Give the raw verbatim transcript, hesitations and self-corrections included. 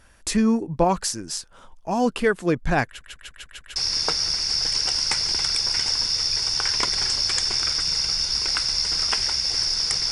Two boxes, all carefully packed.